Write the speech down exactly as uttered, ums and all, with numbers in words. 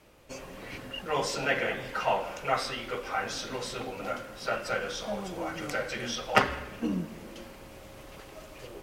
若是那个依靠，那是一个磐石；若是我们的山寨的时候，主啊，就在这个时候。